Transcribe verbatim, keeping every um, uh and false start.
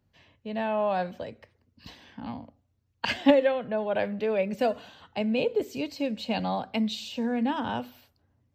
you know, I've like, I don't, I don't know what I'm doing. So I made this YouTube channel, and sure enough,